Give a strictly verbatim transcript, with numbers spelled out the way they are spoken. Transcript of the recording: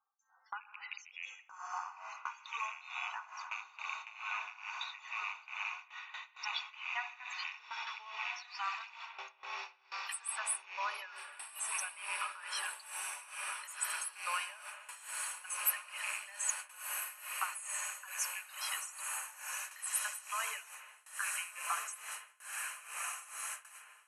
Neue, an dem wir wachsen.